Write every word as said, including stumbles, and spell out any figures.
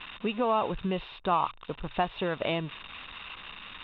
We go out with Miss Stock, the professor of am...